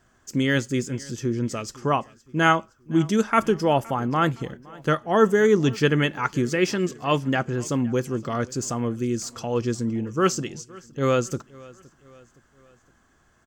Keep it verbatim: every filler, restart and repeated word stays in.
smears these institutions as corrupt. Now, we do have to draw a fine line here. There are very legitimate accusations of nepotism with regards to some of these colleges and universities. There was the